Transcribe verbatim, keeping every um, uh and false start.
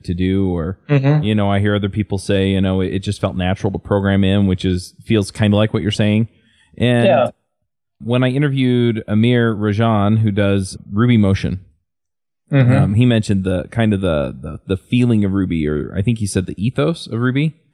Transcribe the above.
to do, or mm-hmm. you know, I hear other people say, you know, it, it just felt natural to program in, which is feels kind of like what you're saying. And yeah. when I interviewed Amir Rajan, who does Ruby Motion, mm-hmm. um, he mentioned the kind of the, the the feeling of Ruby, or I think he said the ethos of Ruby.